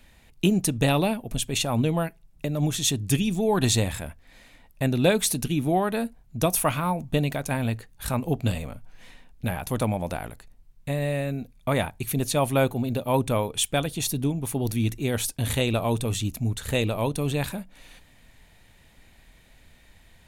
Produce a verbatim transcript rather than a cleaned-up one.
in te bellen op een speciaal nummer. En dan moesten ze drie woorden zeggen. En de leukste drie woorden, dat verhaal ben ik uiteindelijk gaan opnemen. Nou ja, het wordt allemaal wel duidelijk. En oh ja, ik vind het zelf leuk om in de auto spelletjes te doen. Bijvoorbeeld wie het eerst een gele auto ziet, moet gele auto zeggen.